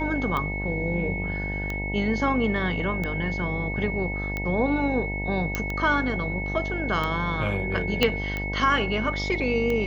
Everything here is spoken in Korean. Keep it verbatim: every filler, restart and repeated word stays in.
소문도 많고 음. 인성이나 이런 면에서 그리고 너무 어 북한에 너무 퍼준다. 그러니까 이게 네네네네. 다 이게 확실히